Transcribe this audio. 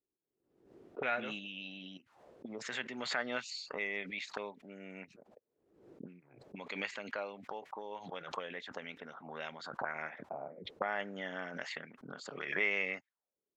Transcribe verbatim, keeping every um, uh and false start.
Claro. Y, y estos últimos años he visto mm, mm, como que me he estancado un poco, bueno, por el hecho también que nos mudamos acá a España, nació nuestro bebé,